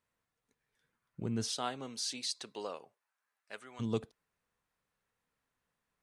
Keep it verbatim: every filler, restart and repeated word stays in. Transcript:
When the simum ceased to blow, everyone looked